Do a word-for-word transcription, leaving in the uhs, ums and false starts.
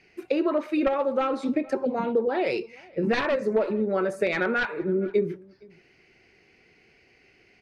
able to feed all the dogs you picked up along the way. That is what you want to say. And I'm not... If,